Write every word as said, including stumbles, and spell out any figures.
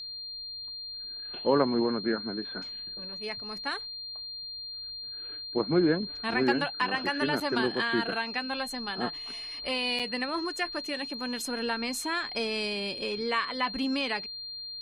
Hola, muy buenos días, Melissa. Buenos días, ¿cómo está? Pues muy bien. Arrancando, muy bien. arrancando, la, semana, arrancando la semana. Ah. Eh, tenemos muchas cuestiones que poner sobre la mesa. Eh, eh, la, la primera...